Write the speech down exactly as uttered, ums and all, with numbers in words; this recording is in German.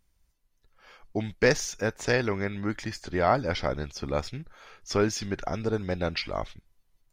Um Bess Erzählungen möglichst real erscheinen zu lassen, soll sie mit anderen Männern schlafen.